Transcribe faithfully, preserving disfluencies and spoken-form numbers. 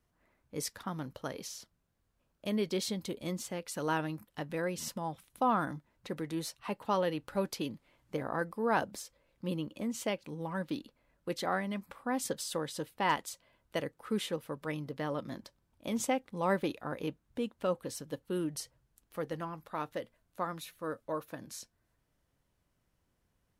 is commonplace. In addition to insects allowing a very small farm to produce high-quality protein, there are grubs, meaning insect larvae, which are an impressive source of fats that are crucial for brain development. Insect larvae are a big focus of the foods for the nonprofit Farms for Orphans.